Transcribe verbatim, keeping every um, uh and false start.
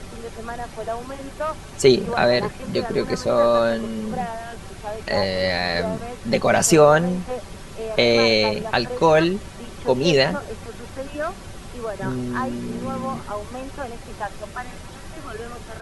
fin de semana fue el aumento. Sí, bueno, a ver, yo creo que son eh, decoración, eh, alcohol, comida. Esto sucedió y bueno, hay un nuevo aumento en este caso. Para el volvemos a